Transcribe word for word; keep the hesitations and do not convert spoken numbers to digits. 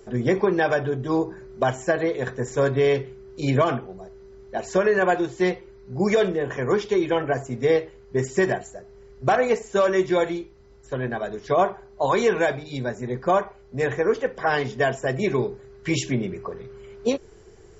یک و نود و دو بر سر اقتصاد ایران اومد. در سال نود و سه گویا نرخ رشد ایران رسیده به سه درصد. برای سال جاری سال نود و چهار آقای ربیعی وزیر کار نرخ رشد پنج درصدی رو پیش بینی میکنه. این